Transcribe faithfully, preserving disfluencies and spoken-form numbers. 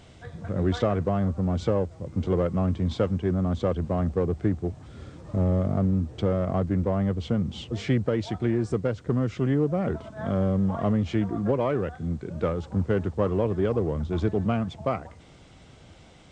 We started buying them for myself up until about nineteen seventy, and then I started buying for other people, uh, and uh, I've been buying ever since. She basically is the best commercial ewe about. Um, I mean, she, what I reckon it does, compared to quite a lot of the other ones, is it'll bounce back.